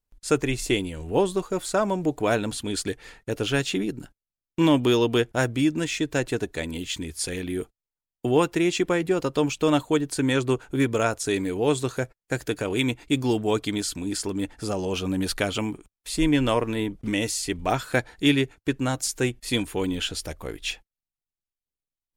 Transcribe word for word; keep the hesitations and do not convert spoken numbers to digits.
сотрясением воздуха в самом буквальном смысле. Это же очевидно. Но было бы обидно считать это конечной целью. Вот речь и пойдет о том, что находится между вибрациями воздуха как таковыми и глубокими смыслами, заложенными, скажем, в си-минорной мессе Баха или пятнадцатой симфонии Шостаковича.